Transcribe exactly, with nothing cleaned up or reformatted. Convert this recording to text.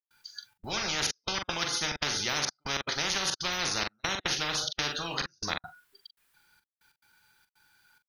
Wón je społnomócnjeny zwjazkoweho knježerstwa za naležnosće turizma.